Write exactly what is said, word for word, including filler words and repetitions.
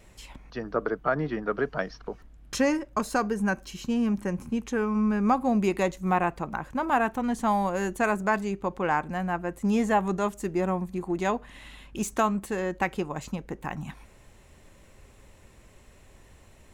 Dzień dobry Pani, dzień dobry Państwu. Czy osoby z nadciśnieniem tętniczym mogą biegać w maratonach? No maratony są coraz bardziej popularne, nawet niezawodowcy biorą w nich udział i stąd takie właśnie pytanie.